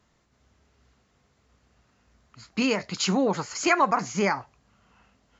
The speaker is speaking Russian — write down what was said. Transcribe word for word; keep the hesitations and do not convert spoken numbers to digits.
сбер ты чего уже совсем оборзел